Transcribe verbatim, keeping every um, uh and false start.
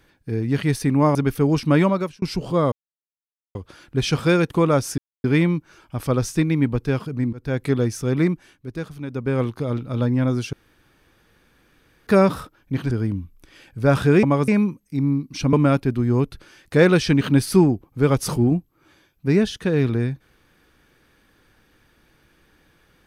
יחיא סינואר, זה בפירוש מהיום אגב שהוא שוחרר, לשחרר את כל האסירים הפלסטינים מבתי, מבתי הכלא הישראלים, ותכף נדבר על, על, על העניין הזה ש... כך נכנסים. ואחרים אמרים, עם שמעו מעט עדויות, כאלה שנכנסו ורצחו, ויש כאלה